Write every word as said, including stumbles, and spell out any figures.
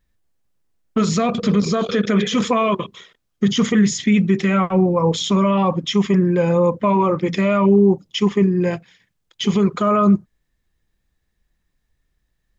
بالظبط بالظبط، انت بتشوف اه بتشوف السبيد بتاعه او السرعه، بتشوف الباور بتاعه، بتشوف ال... بتشوف الكرنت.